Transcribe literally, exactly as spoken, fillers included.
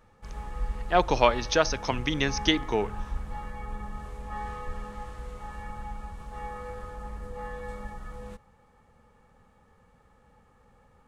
Alcohol is just a convenient scapegoat.